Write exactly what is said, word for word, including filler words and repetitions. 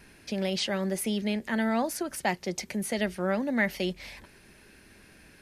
later on this evening and are also expected to consider Verona Murphy